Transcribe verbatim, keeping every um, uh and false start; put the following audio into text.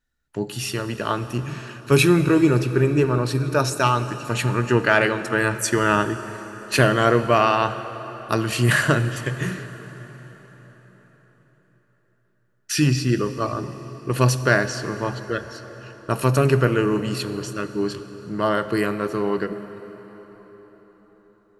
Pochissimi abitanti. Facevi un provino, ti prendevano seduta stante, ti facevano giocare contro le nazionali. Cioè, una roba allucinante. Sì, sì, lo fa, lo fa spesso, lo fa spesso. L'ha fatto anche per l'Eurovision questa cosa. Vabbè, poi è andato, capito?